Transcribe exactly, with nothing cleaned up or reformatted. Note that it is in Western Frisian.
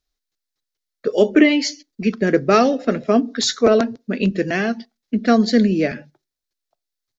De opbrengst giet nei de bou fan in famkesskoalle mei ynternaat yn Tanzania.